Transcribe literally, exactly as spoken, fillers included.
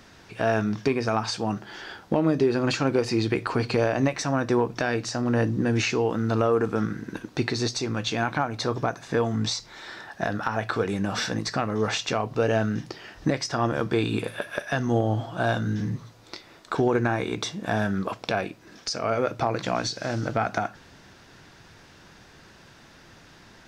um, big as the last one. What I'm going to do is I'm going to try to go through these a bit quicker, and next time when I do updates I'm going to maybe shorten the load of them because there's too much here. I can't really talk about the films um, adequately enough, and it's kind of a rush job, but um, next time it'll be a, a more um, coordinated um, update, so I apologise um, about that.